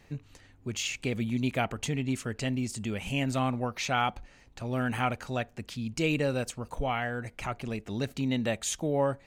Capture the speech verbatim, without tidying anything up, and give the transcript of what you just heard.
which gave a unique opportunity for attendees to do a hands-on workshop to learn how to collect the key data that's required, calculate the lifting index score,